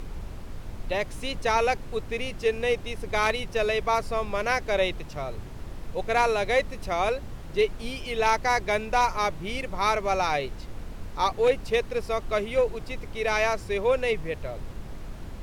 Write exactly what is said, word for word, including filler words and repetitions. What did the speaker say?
Taxi चालक उत्तरी चेन्नई दिस गाड़ी चलयबासँ मना करैत छल। ओकरा लगैत छल जे ई इलाका गन्दा आ भीड़ भाड़वला अछि आ ओहि क्षेत्रसँ कहियो उचित किराया सेहो नहि भेटल।